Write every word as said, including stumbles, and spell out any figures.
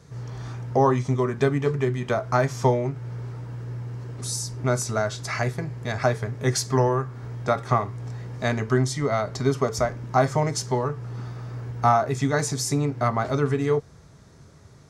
or you can go to w w w dot iphone not slash it's hyphen yeah hyphen explorer dot com, and it brings you uh, to this website, iPhone Explorer. Uh, if you guys have seen uh, my other video